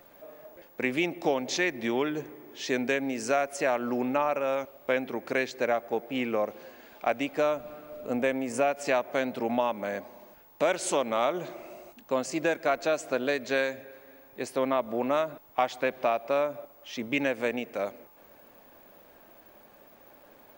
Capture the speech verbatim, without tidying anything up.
privind concediul și indemnizația lunară pentru creșterea copiilor, adică indemnizația pentru mame. Personal, consider că această lege este una bună, așteptată și binevenită.